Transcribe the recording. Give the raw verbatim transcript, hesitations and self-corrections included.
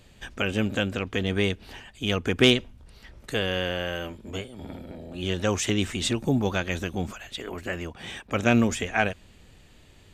per exemple, entre el P N V i el P P, que bé, deu ser difícil convocar aquesta conferència que vostè diu. Per tant, no ho sé. Ara,